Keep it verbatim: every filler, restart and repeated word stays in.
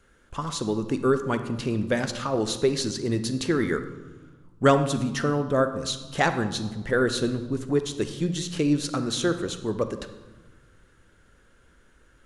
Possible that the Earth might contain vast hollow spaces in its interior, realms of eternal darkness, caverns in comparison with which the hugest caves on the surface were but the t